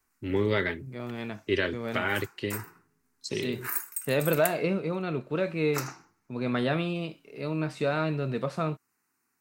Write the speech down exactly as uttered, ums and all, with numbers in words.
Muy bacán. Qué buena, ir al qué parque. Sí. sí. sí. Es verdad, es, es una locura que como que Miami es una ciudad en donde pasan